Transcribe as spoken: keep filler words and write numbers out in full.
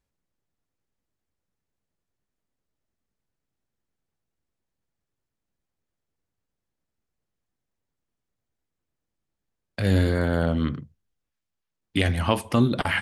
آم، يعني هفضل